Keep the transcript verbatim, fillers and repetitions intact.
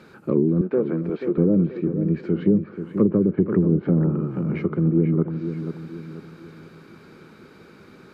l'entesa entre ciutadans i administració per tal de fer progressar això que en diem